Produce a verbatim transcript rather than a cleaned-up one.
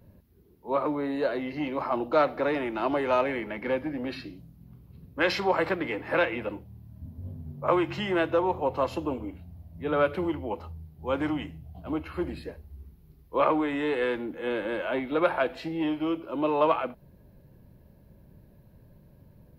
وحوي أيهين وحنو قاد قرينين أما يلالينين قرادي مشي ماشي بو حيكن دقين حرا إيضا وحوي كي ما دابو حوطا صدن ويل يلا باتويل بوطا وادروي أما تشوفديسا وحوي أي لبحات شي يدود أما لبحات